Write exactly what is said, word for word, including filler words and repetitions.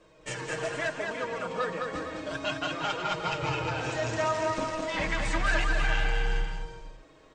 Careful, we don't want to hurt him. Take him swift!